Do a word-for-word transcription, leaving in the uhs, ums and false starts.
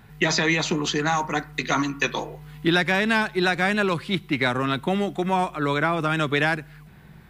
ya se había solucionado prácticamente todo. Y la cadena, y la cadena logística, Ronald, ¿cómo, cómo ha logrado también operar